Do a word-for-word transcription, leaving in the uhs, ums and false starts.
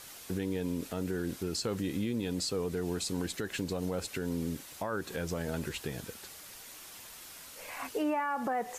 living in under the Soviet Union, so there were some restrictions on Western art, as I understand it. Yeah, but